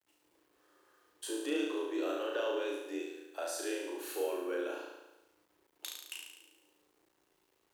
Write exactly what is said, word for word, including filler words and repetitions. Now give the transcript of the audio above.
Today go be anoda wet day as rain go fall wella.